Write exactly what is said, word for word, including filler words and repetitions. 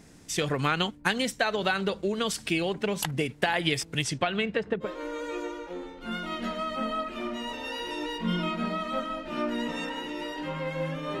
Romano han estado dando unos que otros detalles, principalmente este